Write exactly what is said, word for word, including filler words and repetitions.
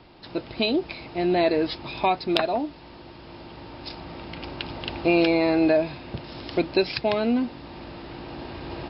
the pink, and that is Hot Metal. And for this one,